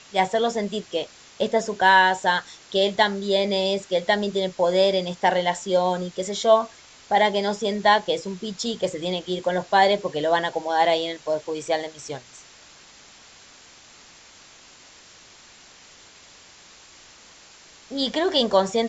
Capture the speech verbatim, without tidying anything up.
de hacerlo sentir que esta es su casa, que él también es, que él también tiene poder en esta relación y qué sé yo, para que no sienta que es un pichi y que se tiene que ir con los padres porque lo van a acomodar ahí en el Poder Judicial de Misiones. Y creo que inconscientemente